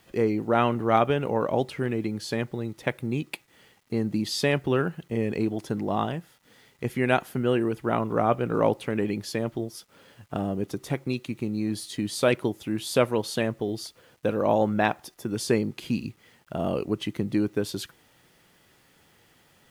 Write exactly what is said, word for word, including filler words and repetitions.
a round robin or alternating sampling technique in the sampler in Ableton Live. If you're not familiar with round robin or alternating samples, um, it's a technique you can use to cycle through several samples that are all mapped to the same key. Uh, what you can do with this is